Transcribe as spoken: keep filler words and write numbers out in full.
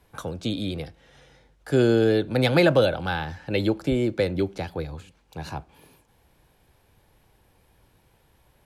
ของ จี อี เนี่ยคือมันยังไม่ระเบิดออกมาในยุคที่เป็นยุคแจ็คเวลช์นะครับ